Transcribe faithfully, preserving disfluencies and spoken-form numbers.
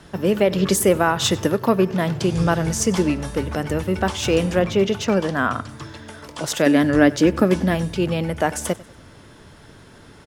වැඩිහිටි සේවා ආශ්‍රිතව කොවිඩ් නයින්ටීන් මරණ සිදුවීම පිළිබඳව විපක්ෂයෙන් රජයට චෝදනා. ඔස්ට්‍රේලියානු රජයේ කොවිඩ් නයින්ටීන් එන්නතක්